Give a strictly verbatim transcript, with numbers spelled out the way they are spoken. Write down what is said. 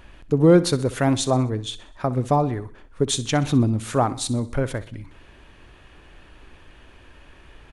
The words of the French language have a value which the gentlemen of France know perfectly.